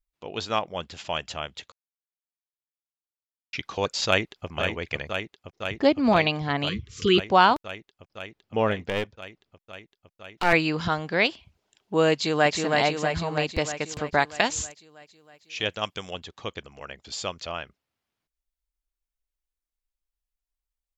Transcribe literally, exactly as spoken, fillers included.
but was not one to find time to. She caught sight of my awakening. Good morning, honey. Sleep well? Morning, babe. Are you hungry? Would you like some eggs and homemade biscuits for breakfast? She had not been one to cook in the morning for some time.